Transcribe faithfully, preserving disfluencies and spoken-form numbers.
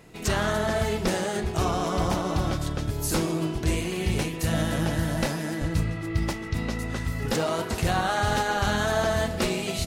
Deinen Ort zum Beten, dort kann